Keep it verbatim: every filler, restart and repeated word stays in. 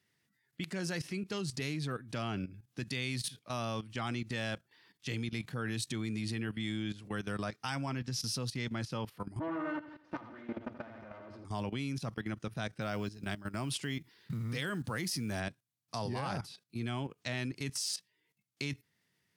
Because I think those days are done. The days of Johnny Depp, Jamie Lee Curtis doing these interviews where they're like, I want to disassociate myself from horror. Stop bringing up the fact that I was in Halloween. Stop bringing up the fact that I was in Nightmare on Elm Street. Mm-hmm. They're embracing that a yeah. lot, you know, and it's it.